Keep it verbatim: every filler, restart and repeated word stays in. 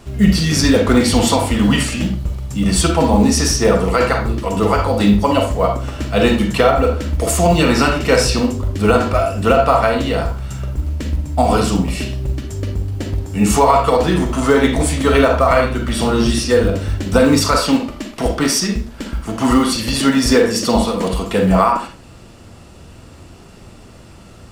Utilisez la connexion sans fil Wi-Fi. Il est cependant nécessaire de le raccorder, de le raccorder une première fois à l'aide du câble pour fournir les indications de l'appareil en réseau Wi-Fi. Une fois raccordé, vous pouvez aller configurer l'appareil depuis son logiciel d'administration pour P C. Vous pouvez aussi visualiser à distance votre caméra